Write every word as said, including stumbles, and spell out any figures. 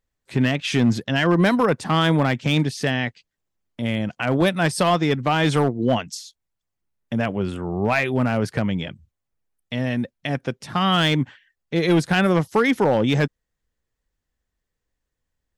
connections. And I remember a time when I came to S A C and I went and I saw the advisor once. And that was right when I was coming in. And at the time, it, it was kind of a free-for-all. You had